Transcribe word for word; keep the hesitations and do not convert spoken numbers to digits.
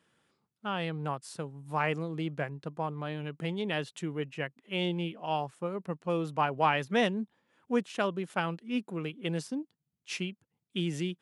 I am not so violently bent upon my own opinion as to reject any offer proposed by wise men, which shall be found equally innocent, cheap, easy,